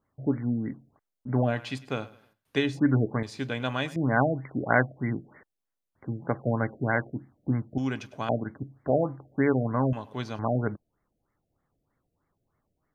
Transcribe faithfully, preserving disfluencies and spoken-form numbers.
De, de um artista ter sido reconhecido, ainda mais em arte, arte que a gente está falando aqui, arte, pintura de quadro, que pode ser ou não uma coisa mais